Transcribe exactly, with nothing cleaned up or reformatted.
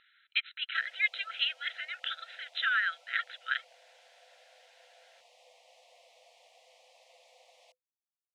It's because you're too heedless and impulsive, child. That's what.